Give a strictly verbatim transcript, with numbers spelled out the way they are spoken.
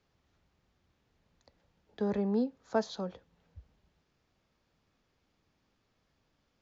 до ре ми фа соль